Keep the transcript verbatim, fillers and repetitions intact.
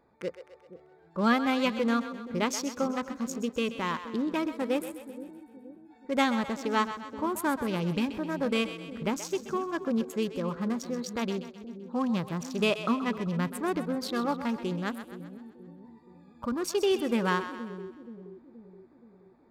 ご案内役のクラシック音楽ファシリテーター飯田理沙です。普段私はコンサートやイベントなどでクラシック音楽についてお話をしたり、本や雑誌で音楽にまつわる文章を書いています。このシリーズでは